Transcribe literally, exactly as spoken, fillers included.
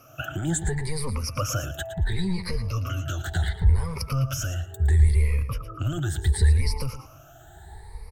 Место, где зубы спасают. Клиника «Добрый доктор». Нам в Туапсе доверяют. Много специалистов.